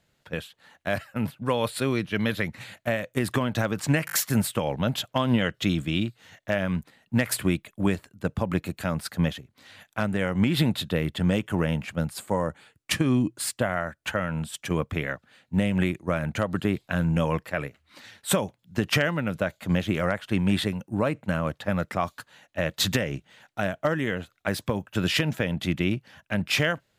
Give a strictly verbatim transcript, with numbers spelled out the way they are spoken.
pit and raw sewage emitting, uh, is going to have its next instalment on your T V um, next week with the Public Accounts Committee. And they are meeting today to make arrangements for two star turns to appear, namely Ryan Tubridy and Noel Kelly. So the chairman of that committee are actually meeting right now at ten o'clock uh, today. Uh, earlier I spoke to the Sinn Féin T D and chair